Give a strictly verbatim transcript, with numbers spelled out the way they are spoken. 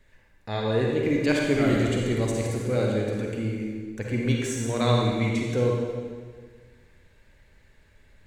Ale je niekedy ťažké vidieť, že čo ty vlastne chcú povedať, že je to taký, taký mix morálnych výčitok.